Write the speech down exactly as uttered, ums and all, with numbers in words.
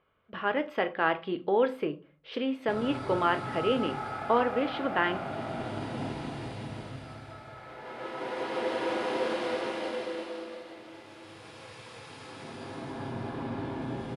भारत सरकार की ओर से श्री समीर कुमार खरे ने और विश्व बैंक